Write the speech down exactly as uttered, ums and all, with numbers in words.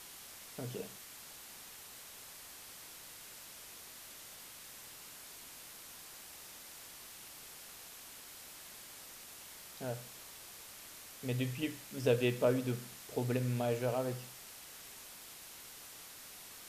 Ok. Ouais. Mais depuis, vous avez pas eu de problème majeur avec.